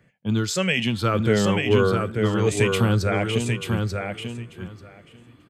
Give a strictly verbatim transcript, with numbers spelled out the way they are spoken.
And there's some agents out there, some agents where out there the real estate transaction, real estate transaction,